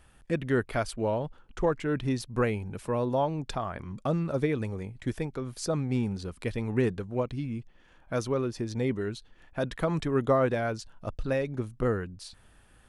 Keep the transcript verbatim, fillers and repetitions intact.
Edgar Caswall tortured his brain for a long time, unavailingly, to think of some means of getting rid of what he, as well as his neighbors, had come to regard as a plague of birds.